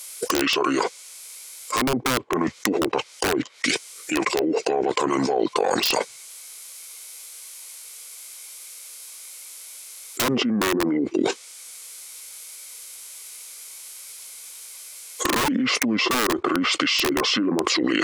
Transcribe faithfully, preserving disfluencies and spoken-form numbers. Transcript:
Keisaria. Hän on päättänyt tuhota kaikki, jotka uhkaavat hänen valtaansa. Ensimmäinen luku. Rai istui sääret ristissä ja silmät suljen.